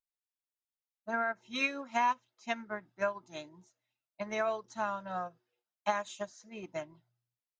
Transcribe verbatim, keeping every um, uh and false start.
There are a few half-timbered buildings in the old town of Aschersleben.